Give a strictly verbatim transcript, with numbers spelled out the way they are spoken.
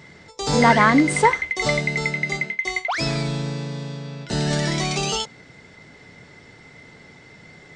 La danza?